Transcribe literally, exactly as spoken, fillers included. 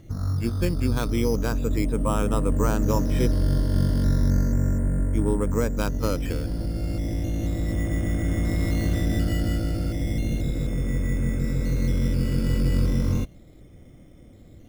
You think you have the audacity to buy another brand of shit? You will regret that purchase.